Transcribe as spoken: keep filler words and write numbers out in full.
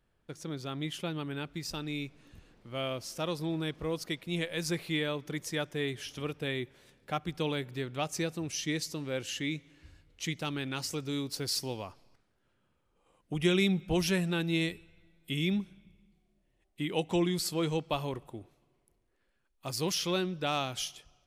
Tak chceme zamýšľať, máme napísaný v starozmluvnej prorockej knihe Ezechiel v tridsiatej štvrtej kapitole, kde v dvadsiatom šiestom verši čítame nasledujúce slova. Udelím požehnanie im i okoliu svojho pahorku a zošlem dážď